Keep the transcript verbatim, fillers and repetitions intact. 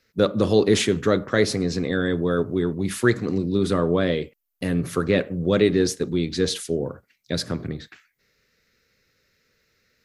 the, the whole issue of drug pricing is an area where we we frequently lose our way and forget what it is that we exist for as companies.